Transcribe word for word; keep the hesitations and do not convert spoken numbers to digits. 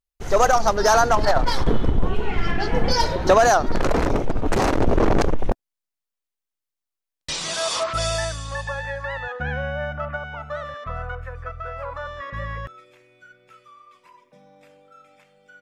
Coba dong sambil jalan dong, Del. Coba, Del.